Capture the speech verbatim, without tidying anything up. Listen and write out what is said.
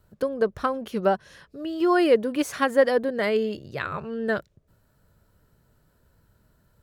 ꯃꯇꯨꯡꯗ ꯐꯝꯈꯤꯕ ꯃꯤꯑꯣꯏ ꯑꯗꯨꯒꯤ ꯁꯥꯖꯠ ꯑꯗꯨꯅ ꯑꯩ ꯌꯥꯝꯅ